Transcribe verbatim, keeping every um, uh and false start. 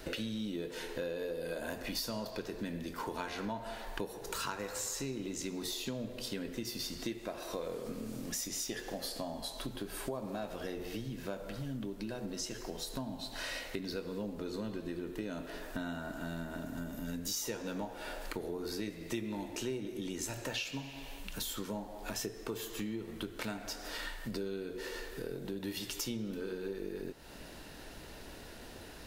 Puis euh, impuissance, peut-être même découragement pour traverser les émotions qui ont été suscitées par euh, ces circonstances. Toutefois, ma vraie vie va bien au-delà de mes circonstances et nous avons donc besoin de développer un, un, un, un discernement pour oser démanteler les attachements souvent à cette posture de plainte, de, de, de victime. Euh,